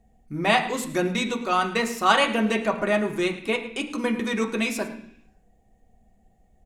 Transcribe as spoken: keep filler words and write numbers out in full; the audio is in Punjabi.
ਮੈਂ ਉਸ ਗੰਦੀ ਦੁਕਾਨ ਦੇ ਸਾਰੇ ਗੰਦੇ ਕੱਪੜਿਆਂ ਨੂੰ ਵੇਖ ਕੇ ਇੱਕ ਮਿੰਟ ਵੀ ਰੁਕ ਨਹੀਂ ਸਕ